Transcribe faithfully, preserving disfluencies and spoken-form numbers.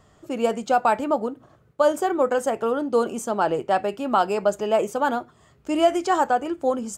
फिर्यादीच्या पाठीमागून पल्सर मोटरसायकलवरून दोन इसम आले। त्यापैकी मागे बसलेल्या इसमानं फिर्यादीच्या हातातील फोन हिस